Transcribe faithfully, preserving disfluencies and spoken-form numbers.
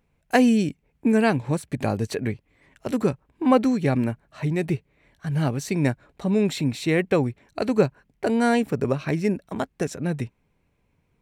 ꯑꯩ ꯉꯔꯥꯡ ꯍꯣꯁꯄꯤꯇꯥꯜꯗ ꯆꯠꯂꯨꯏ ꯑꯗꯨꯒ ꯃꯗꯨ ꯌꯥꯝꯅ ꯍꯩꯅꯗꯦ꯫ ꯑꯅꯥꯕꯁꯤꯡꯅ ꯐꯃꯨꯡꯁꯤꯡ ꯁꯦꯌꯔ ꯇꯧꯏ ꯑꯗꯨꯒ ꯇꯉꯥꯏꯐꯗꯕ ꯍꯥꯏꯖꯤꯟ ꯑꯃꯠꯇ ꯆꯠꯅꯗꯦ꯫